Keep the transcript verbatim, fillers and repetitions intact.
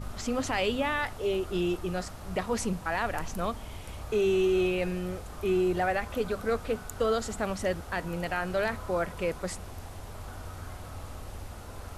pusimos a ella y, y, y nos dejó sin palabras, ¿no? Y, y la verdad es que yo creo que todos estamos admirándola porque pues